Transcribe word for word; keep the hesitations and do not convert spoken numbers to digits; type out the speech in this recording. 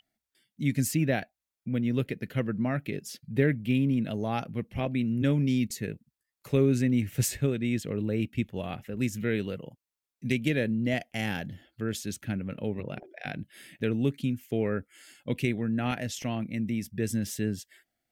You can see that when you look at the covered markets, they're gaining a lot, but probably no need to close any facilities or lay people off, at least very little. They get a net add versus kind of an overlap add. They're looking for, okay, we're not as strong in these businesses.